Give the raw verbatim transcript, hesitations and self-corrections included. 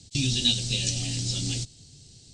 Use another pair of hands on my